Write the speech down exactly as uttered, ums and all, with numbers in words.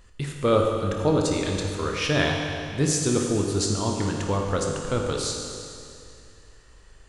If birth and quality enter for a share, this still affords us an argument to our present purpose.